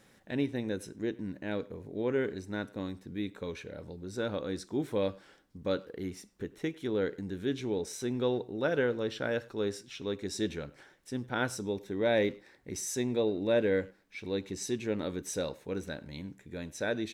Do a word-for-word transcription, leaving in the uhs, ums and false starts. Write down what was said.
anything that's written out of order is not going to be kosher. But a particular individual single letter, it's impossible to write a single letter of itself. What does that mean?